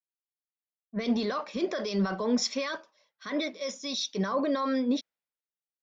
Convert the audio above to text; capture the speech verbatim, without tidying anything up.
Wenn die Lok hinter den Waggons fährt, handelt es sich genau genommen nicht